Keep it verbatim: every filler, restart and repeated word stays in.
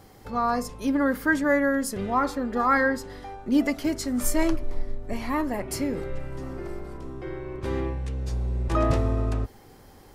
supplies, even refrigerators and washer and dryers. Need the kitchen sink? They have that too.